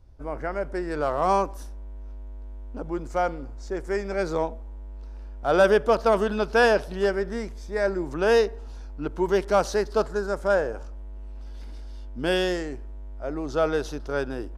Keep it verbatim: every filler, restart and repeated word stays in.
Ils ne vont jamais payer la rente. La bonne femme s'est fait une raison. Elle avait pourtant vu le notaire qui lui avait dit que si elle voulait, elle pouvait casser toutes les affaires. Mais elle osa laisser traîner.